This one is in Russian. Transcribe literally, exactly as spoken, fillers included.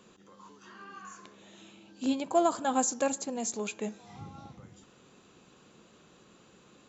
гинеколог на государственной службе